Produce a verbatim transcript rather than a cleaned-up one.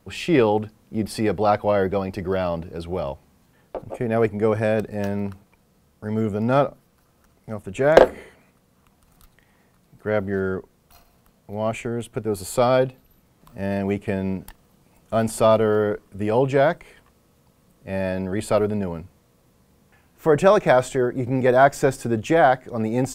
shield, you'd see a black wire going to ground as well. Okay, now we can go ahead and remove the nut off the jack. Grab your washers, put those aside, and we can unsolder the old jack and resolder the new one. For a Telecaster, you can get access to the jack on the inside